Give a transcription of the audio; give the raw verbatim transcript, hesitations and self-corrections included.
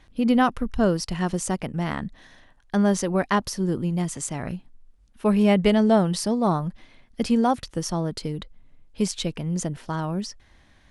He did not propose to have a second man, unless it were absolutely necessary, for he had been alone so long that he loved the solitude, his chickens and flowers,